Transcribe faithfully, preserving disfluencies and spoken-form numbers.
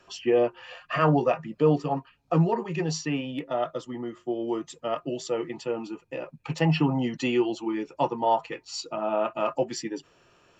last year? How will that be built on? And what are we going to see uh, as we move forward, uh, also in terms of uh, potential new deals with other markets? Uh, uh, obviously, there's